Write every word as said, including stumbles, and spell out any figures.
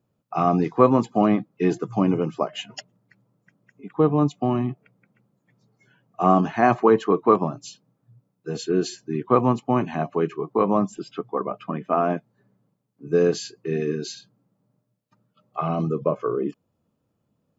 Um, the equivalence point is the point of inflection. Equivalence point, um, halfway to equivalence. This is the equivalence point, halfway to equivalence. This took, what, about twenty-five? This is um, the buffer region.